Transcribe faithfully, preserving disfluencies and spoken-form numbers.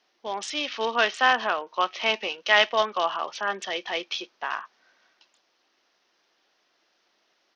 黃師傅去沙頭角車坪街幫個後生仔睇跌打